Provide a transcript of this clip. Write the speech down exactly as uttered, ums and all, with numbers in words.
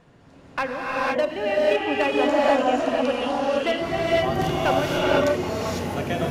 আৰু W M C পূজাৰ দহ তাৰিখে সভাপতি